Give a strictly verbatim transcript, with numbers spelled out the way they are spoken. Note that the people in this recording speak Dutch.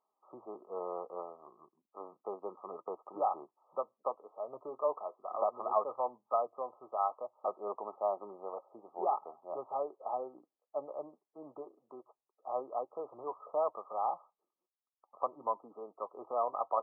vice-president uh, uh, van de Europese Commissie. Ja, dat, dat is hij natuurlijk ook. Hij is de oude minister van Buitenlandse Zaken. Oud-Eurocommissaris en die was vicevoorzitter. Ja, ja, dus hij, hij, en, en in dit, dit, hij, hij kreeg een heel scherpe vraag van iemand die vindt dat Israël een apart